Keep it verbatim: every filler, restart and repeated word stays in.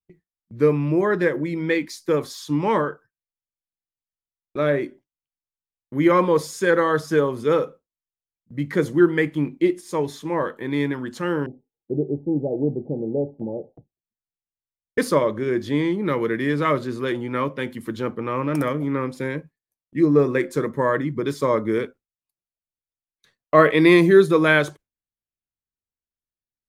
the more that we make stuff smart, like we almost set ourselves up because we're making it so smart. And then in return, it, it seems like we're becoming less smart. It's all good, Jen. You know what it is. I was just letting you know. Thank you for jumping on. I know, you know what I'm saying? You're a little late to the party, but it's all good. All right, and then here's the last